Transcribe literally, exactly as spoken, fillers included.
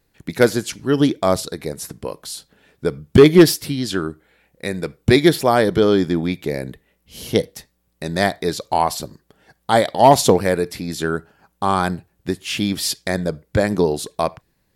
because it's really us against the books. The biggest teaser and the biggest liability of the weekend hit, and that is awesome. I also had a teaser on the Chiefs and the Bengals up